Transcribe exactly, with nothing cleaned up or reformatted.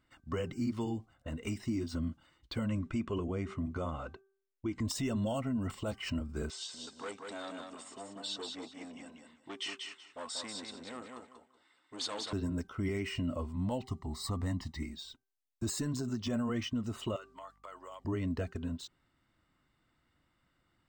bred evil and atheism, turning people away from God. We can see a modern reflection of this in the breakdown of the former Soviet Union, which, while seen as a miracle, resulted in the creation of multiple sub-entities. The sins of the generation of the flood, marked by robbery and decadence,